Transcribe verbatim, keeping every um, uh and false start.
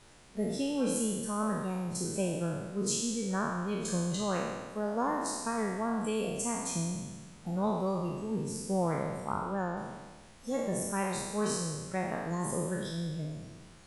The king received Tom again into favor, which he did not live to enjoy, for a large fire one day attacked him, and although he fully explored and fought well, yet the spider's poisonous breath at last overcame him.